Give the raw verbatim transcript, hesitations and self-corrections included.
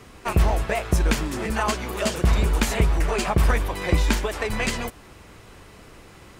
I'm going back to the hood, and all you ever did was take away. I pray for patience, but they make me